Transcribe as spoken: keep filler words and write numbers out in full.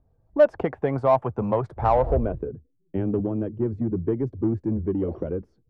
Let's kick things off with the most powerful method, and the one that gives you the biggest boost in video credits,